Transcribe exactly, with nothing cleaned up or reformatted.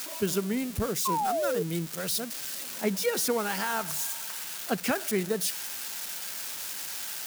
is a mean person. I'm not a mean person. I just want to have a country that's